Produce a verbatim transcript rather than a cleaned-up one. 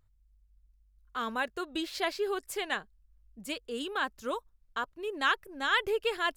আমার তো বিশ্বাসই হচ্ছে না যে এইমাত্র আপনি নাক না ঢেকে হাঁচতে